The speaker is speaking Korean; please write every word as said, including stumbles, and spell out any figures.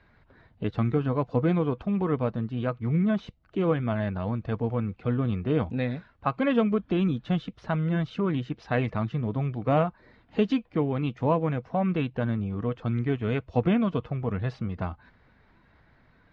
정교조가 법외노조 통보를 받은 지 약 육 년 십 개월 만에 나온 대법원 결론인데요. 네. 박근혜 정부 때인 이천십삼 년 시월 이십사일 당시 노동부가 해직 교원이 조합원에 포함되어 있다는 이유로 전교조에 법외노조 통보를 했습니다.